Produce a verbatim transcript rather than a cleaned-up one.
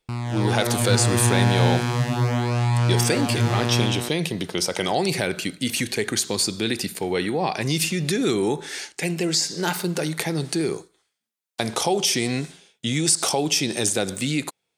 we will have to first reframe your, your thinking, right? Change your thinking, because I can only help you if you take responsibility for where you are. And if you do, then there's nothing that you cannot do. And coaching, use coaching as that vehicle